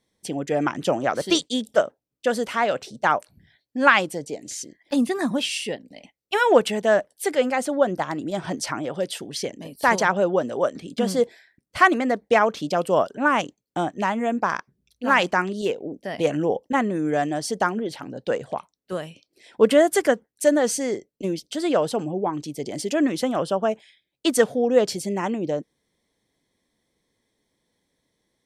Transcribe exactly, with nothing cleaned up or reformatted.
我觉得蛮重要的。第一个就是他有提到 LINE 这件事。哎、欸，你真的很会选哎、欸，因为我觉得这个应该是问答里面很常也会出现的，大家会问的问题，就是它里面的标题叫做 LINE， 呃，男人把 LINE 当业务联络，那女人呢是当日常的对话。对，我觉得这个真的是女，就是有的时候我们会忘记这件事，就是女生有的时候会一直忽略，其实男女的